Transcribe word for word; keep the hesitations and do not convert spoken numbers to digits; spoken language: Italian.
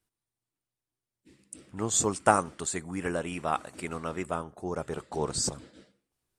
Non soltanto seguire la riva che non aveva ancora percorsa.